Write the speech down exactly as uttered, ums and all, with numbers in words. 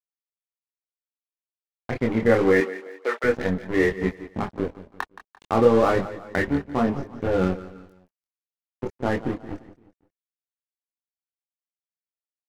I can evaluate service and create this password. Although I, I do find the society